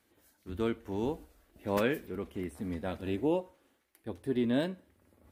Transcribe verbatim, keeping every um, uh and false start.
루돌프, 별 이렇게 있습니다. 그리고 벽트리는